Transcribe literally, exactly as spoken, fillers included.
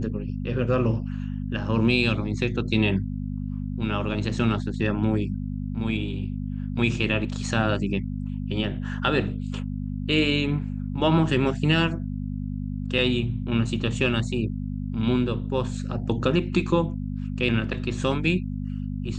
porque es verdad, los, las hormigas, los insectos tienen una organización, una sociedad muy, muy, muy jerarquizada, así que genial. A ver, eh, vamos a imaginar que hay una situación así, un mundo post-apocalíptico, que hay un ataque zombie y